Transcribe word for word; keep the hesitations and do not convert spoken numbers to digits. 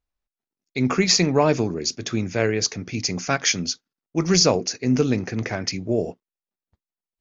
Increasing rivalries between various competing factions would result in the Lincoln County War.